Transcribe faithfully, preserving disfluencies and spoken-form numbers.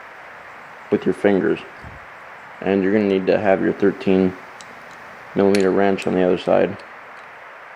with your fingers. And you're going to need to have your thirteen millimeter wrench on the other side.